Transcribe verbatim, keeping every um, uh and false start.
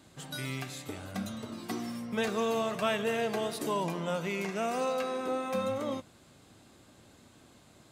Mejor bailemos con la vida.